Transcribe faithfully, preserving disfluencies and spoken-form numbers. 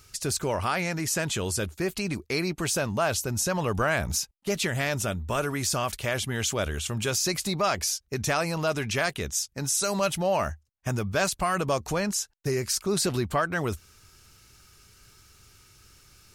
to score high-end essentials at fifty to eighty percent less than similar brands. Get your hands on buttery soft cashmere sweaters from just sixty bucks, Italian leather jackets, and so much more. And the best part about Quince, they exclusively partner with